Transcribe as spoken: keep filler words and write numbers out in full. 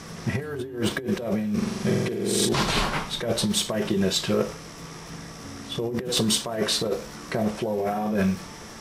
The hare's ear is good. I mean, it gets, it's got some spikiness to it. So we'll get some spikes that kind of flow out, and